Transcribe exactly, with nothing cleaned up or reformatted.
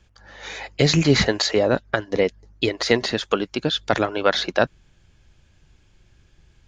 És llicenciada en Dret i en Ciències Polítiques per la Universitat